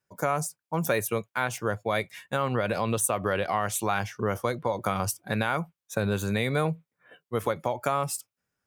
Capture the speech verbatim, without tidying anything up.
podcast, on Facebook as Riffwake, and on Reddit on the subreddit r slash Riffwake Podcast. And now, send us an email, riffwakepodcast